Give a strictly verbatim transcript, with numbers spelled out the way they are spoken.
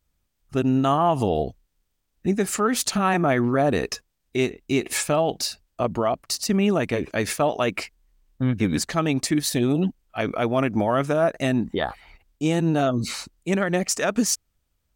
the novel, I think the first time I read it, it it felt abrupt to me. Like I, I felt like mm-hmm. it was coming too soon. I, I wanted more of that. And yeah. in um, in our next episode,